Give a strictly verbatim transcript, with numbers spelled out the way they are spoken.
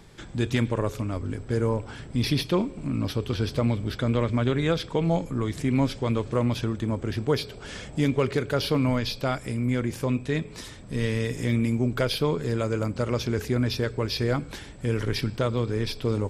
de tiempo razonable. Pero, insisto, nosotros estamos buscando las mayorías como lo hicimos cuando aprobamos el último presupuesto. Y, en cualquier caso, no está en mi horizonte, eh, en ningún caso, el adelantar las elecciones, sea cual sea el resultado de esto de lo